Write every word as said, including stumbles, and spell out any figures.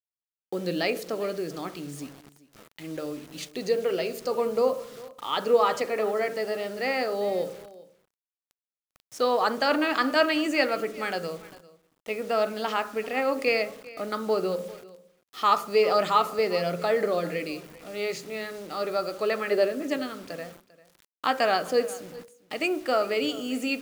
ಒಂದು ಲೈಫ್ ತಗೊಳ್ಳೋದು is not easy. And ಇಷ್ಟು ಜನರು ಲೈಫ್ ತಗೊಂಡು ಆದರೂ ಆಚೆ ಕಡೆ ಓಡಾಡ್ತಾ ಇದ್ದಾರೆ ಅಂದರೆ ಓ ಸೊ ಅಂಥವ್ರನ್ನ ಅಂಥವ್ರನ್ನ ಈಸಿ ಅಲ್ವಾ ಫಿಟ್ ಮಾಡೋದು. ತೆಗೆದವ್ರನ್ನೆಲ್ಲ ಹಾಕ್ಬಿಟ್ರೆ ಓಕೆ ಅವ್ರು ನಂಬೋದು. ಹಾಫ್ ವೇ ಅವ್ರು ಹಾಫ್ ವೇ ದೇರ್, ಅವ್ರು ಕಳ್ಳರು ಆಲ್ರೆಡಿ, ಅವ್ರು ಎಷ್ಟು ಅವ್ರು ಇವಾಗ ಕೊಲೆ ಮಾಡಿದ್ದಾರೆ ಅಂದರೆ ಜನ ನಂಬ್ತಾರೆ ಆ ಥರ. So it's I think very easy